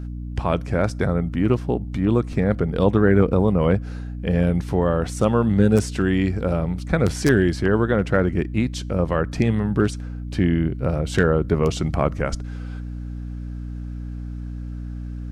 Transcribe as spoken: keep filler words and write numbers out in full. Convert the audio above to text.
podcast down in beautiful Beulah Camp in El Dorado, Illinois. And for our summer ministry um, kind of series here, we're going to try to get each of our team members to uh, share a devotion podcast.